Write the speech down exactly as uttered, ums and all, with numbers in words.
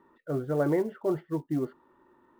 els elements constructius